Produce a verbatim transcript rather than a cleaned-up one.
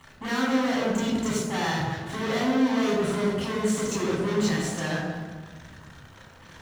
Now they were in deep despair, for the enemy lay before the king's city of Winchester.